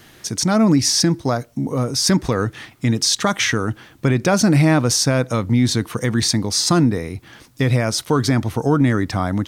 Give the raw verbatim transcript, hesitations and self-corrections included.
It's not only simple, uh, simpler in its structure, but it doesn't have a set of music for every single Sunday. It has, for example, for Ordinary Time, which